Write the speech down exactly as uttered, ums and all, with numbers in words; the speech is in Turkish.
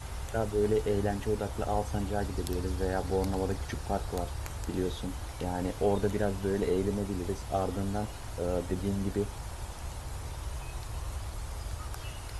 Daha böyle eğlence odaklı Alsancak'a gidebiliriz veya Bornova'da küçük park var biliyorsun. Yani orada biraz böyle eğlenebiliriz. Ardından e, dediğim gibi